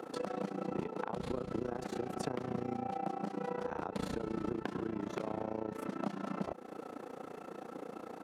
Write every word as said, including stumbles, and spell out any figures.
the hourglass of time, absolute resolve.